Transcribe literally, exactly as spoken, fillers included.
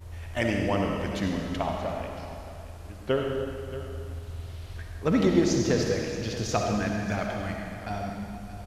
Any one of the two top sides. Third, third. Let me give you a statistic just to supplement that point. Um,